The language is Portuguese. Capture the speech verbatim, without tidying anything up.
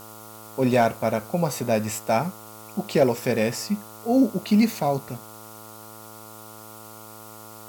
Olhar para como a cidade está, o que ela oferece ou o que lhe falta.